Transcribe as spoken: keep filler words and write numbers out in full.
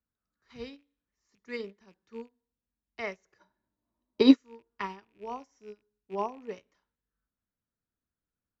He strained to ask if I was worried.